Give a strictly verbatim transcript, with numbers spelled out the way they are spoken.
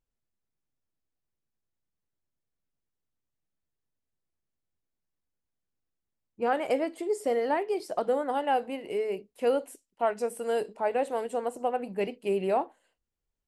Yani evet, çünkü seneler geçti. Adamın hala bir e, kağıt parçasını paylaşmamış olması bana bir garip geliyor.